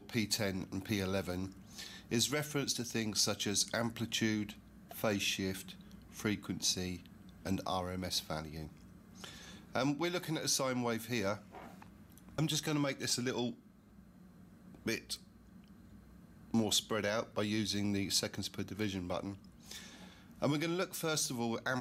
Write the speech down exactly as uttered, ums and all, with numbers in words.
P ten and P eleven is reference to things such as amplitude, phase shift, frequency and R M S value. Um, we're looking at a sine wave here. I'm just going to make this a little bit more spread out by using the seconds per division button. And we're going to look first of all at